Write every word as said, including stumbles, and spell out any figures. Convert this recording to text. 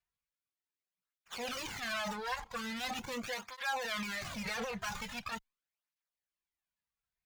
Harry se graduó con una licenciatura de la Universidad del Pacífico